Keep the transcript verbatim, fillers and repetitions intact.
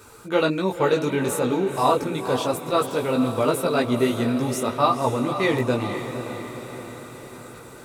ಗಳನ್ನು ಹೊಡೆದುರುಳಿಸಲು ಆಧುನಿಕ ಶಸ್ತ್ರಾಸ್ತ್ರಗಳನ್ನು ಬಳಸಲಾಗಿದೆ ಎಂದೂ ಸಹ ಅವನು ಹೇಳಿದನು.